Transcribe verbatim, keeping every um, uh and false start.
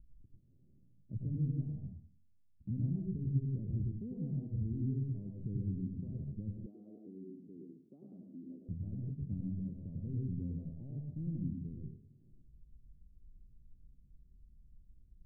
Assembly of God. And on the basis of his foreknowledge, believers are chosen in Christ. Thus God is his sovereignty has provided the plan of salvation whereby all can be saved.